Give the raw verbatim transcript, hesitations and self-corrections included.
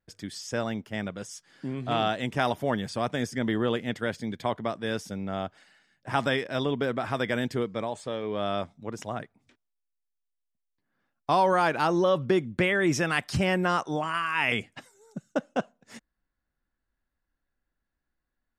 to selling cannabis mm-hmm. uh, in California. So I think it's going to be really interesting to talk about this and uh, how they a little bit about how they got into it, but also uh, what it's like. All right, I love big berries, and I cannot lie.